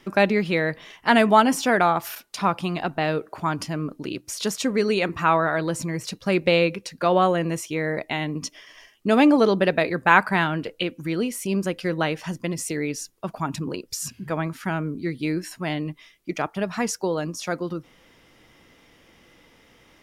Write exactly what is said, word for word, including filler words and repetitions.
I'm glad you're here. And I want to start off talking about quantum leaps, just to really empower our listeners to play big, to go all in this year. And knowing a little bit about your background, it really seems like your life has been a series of quantum leaps, going from your youth when you dropped out of high school and struggled with